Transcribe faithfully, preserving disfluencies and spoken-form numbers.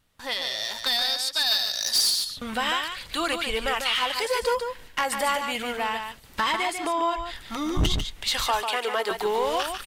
اون وقت دور پیرمرد حلقه زد و از در بیرون رفت. بعد از مار موش پیش خارکن اومد و گفت